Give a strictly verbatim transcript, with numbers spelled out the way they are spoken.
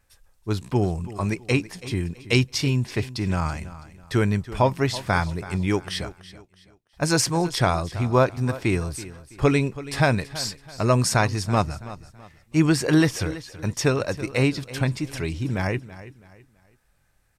was born on the eighth of June eighteen fifty-nine to an impoverished family in Yorkshire. As a small child, he worked in the fields, pulling turnips alongside his mother. He was illiterate until at the age of twenty-three he married.